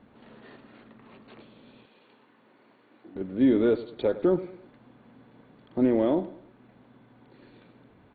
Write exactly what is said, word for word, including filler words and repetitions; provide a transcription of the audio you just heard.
Good view of this detector. Honeywell.